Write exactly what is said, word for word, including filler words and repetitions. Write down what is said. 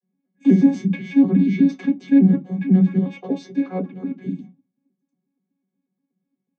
Les institutions religieuses chrétiennes ont une influence considérable dans le pays.